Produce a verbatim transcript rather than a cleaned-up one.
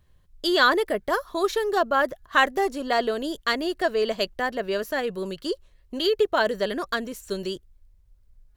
ఈ ఆనకట్ట హోషంగాబాద్, హర్దా జిల్లాల్లోని అనేక వేల హెక్టార్ల వ్యవసాయ భూమికి నీటిపారుదలను అందిస్తుంది.